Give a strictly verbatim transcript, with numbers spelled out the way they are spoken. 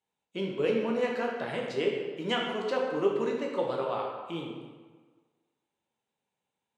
ᱤᱧ ᱵᱟᱹᱧ ᱢᱚᱱᱮ ᱟᱠᱟᱫ ᱛᱟᱦᱮᱸᱫ ᱡᱮ ᱤᱧᱟᱹᱜ ᱠᱷᱚᱨᱪᱟ ᱯᱩᱨᱟᱹᱯᱩᱨᱤ ᱛᱮ ᱠᱚᱵᱷᱟᱨᱚᱜᱼᱟ ᱾ ᱤᱧ